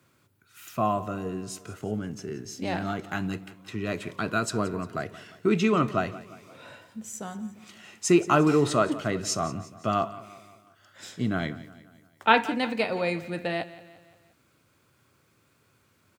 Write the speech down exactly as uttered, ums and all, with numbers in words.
father's performances, yeah. you know, like, and the trajectory. I, that's who I'd want to play. Who would you want to play? The son. See, I would also like to play the son, but, you know. I could never get away with it.